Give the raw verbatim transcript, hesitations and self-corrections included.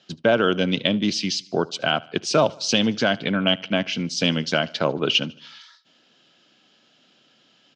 is better than the N B C Sports app itself. Same exact internet connection, same exact television.